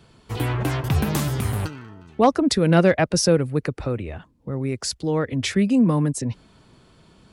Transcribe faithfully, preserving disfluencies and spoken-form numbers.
Welcome to another episode of Wikipedia, where we explore intriguing moments in